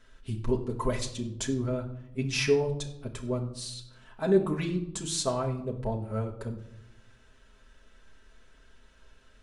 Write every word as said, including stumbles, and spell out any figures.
He put the question to her, in short, at once, and agreed to sign upon her consent.